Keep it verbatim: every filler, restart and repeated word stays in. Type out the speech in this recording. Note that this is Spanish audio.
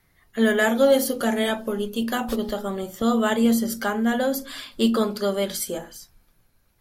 A lo largo de su carrera política protagonizó varios escándalos y controversias.